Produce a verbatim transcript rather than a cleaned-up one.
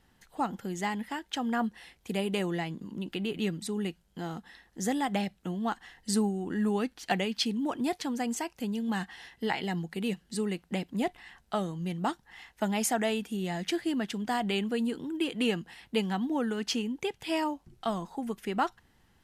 khoảng thời gian khác trong năm thì đây đều là những cái địa điểm du lịch uh, rất là đẹp, đúng không ạ? Dù lúa ở đây chín muộn nhất trong danh sách, thế nhưng mà lại là một cái điểm du lịch đẹp nhất ở miền Bắc. Và ngay sau đây thì uh, trước khi mà chúng ta đến với những địa điểm để ngắm mùa lúa chín tiếp theo ở khu vực phía Bắc,